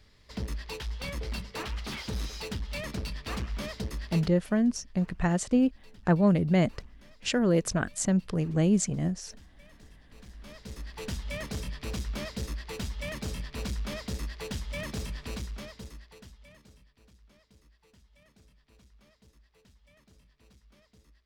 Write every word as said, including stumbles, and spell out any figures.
Indifference, incapacity, I won't admit. Surely it's not simply laziness.